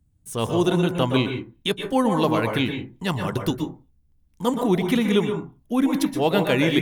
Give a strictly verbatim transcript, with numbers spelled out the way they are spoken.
സഹോദരങ്ങൾ തമ്മിൽ എപ്പോഴുമുള്ള വഴക്കിൽ ഞാൻ മടുത്തു. നമുക്ക് ഒരിക്കലെങ്കിലും ഒരുമിച്ച് പോകാൻ കഴിയില്ലേ?